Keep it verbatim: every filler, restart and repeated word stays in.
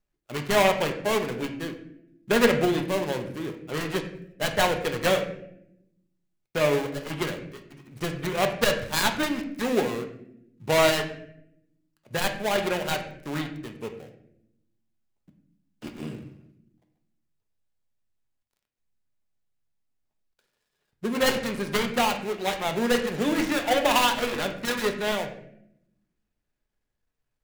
I mean, Carolina plays Furman in week two. They're going to bully Furman on the field. I mean, just that's how it's going to go. So, you know, does, do upsets happen? Sure. But that's why you don't have streaks in football. Boo Nation says, Gamecocks wouldn't like my Boo Nation. Who is your Omaha eight? I'm curious now.